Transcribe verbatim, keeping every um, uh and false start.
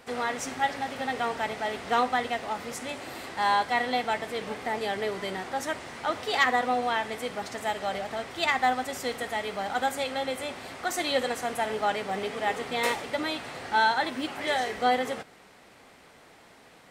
उहाँले सिफारिस नदिकन गाउँ कार्यपालिका गाउँपालिकाको अफिसले कार्यालयबाट चाहिँ भुक्तानीहरू नै हुँदैन। तसर्थ अब के आधारमा उहाँहरूले चाहिँ भ्रष्टाचार गर्यो अथवा के आधारमा चाहिँ स्वेच्छाचारी भयो, अध्यक्ष एक्लैले चाहिँ कसरी योजना सञ्चालन गर्यो भन्ने कुरा चाहिँ त्यहाँ एकदमै अलिक भित्र गएर चाहिँ